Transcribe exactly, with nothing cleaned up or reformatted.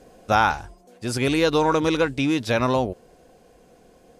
था, जिसके लिए दोनों ने मिलकर टीवी चैनलों